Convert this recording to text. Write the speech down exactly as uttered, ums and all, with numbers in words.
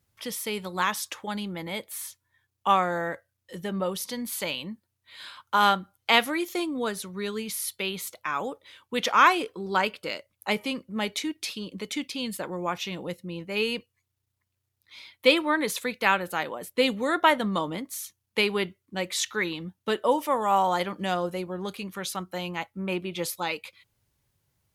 to say the last twenty minutes are the most insane. Um, everything was really spaced out, which I liked it. I think my two teen, the two teens that were watching it with me, they, they weren't as freaked out as I was. They were by the moments. They would like scream, but overall, I don't know. They were looking for something, maybe just like